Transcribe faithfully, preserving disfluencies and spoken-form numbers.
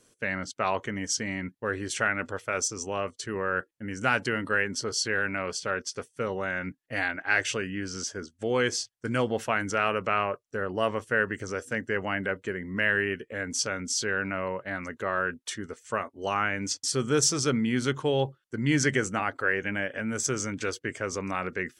famous balcony scene where he's trying to profess his love to her and he's not doing great. And so Cyrano starts to fill in and actually uses his voice. The noble finds out about their love affair because I think they wind up getting married and sends Cyrano and the guard to the front lines. So this is a musical. The music is not great in it. And this isn't just because I'm not a big